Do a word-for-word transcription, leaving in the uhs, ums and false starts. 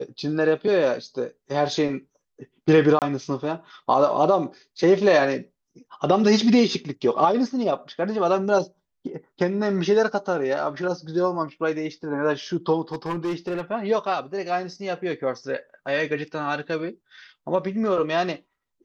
Çinliler yapıyor ya işte her şeyin birebir aynısını falan. Adam, adam şey falan yani adamda hiçbir değişiklik yok. Aynısını yapmış kardeşim. Adam biraz kendinden bir şeyler katar ya. Abi şurası güzel olmamış burayı değiştirelim ya da şu tonu, to- tonu değiştirelim falan. Yok abi direkt aynısını yapıyor Cursor. Aya gerçekten harika bir. Ama bilmiyorum yani